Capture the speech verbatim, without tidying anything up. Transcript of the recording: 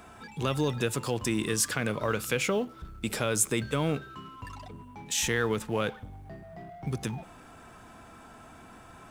level of difficulty is kind of artificial because they don't share with what with the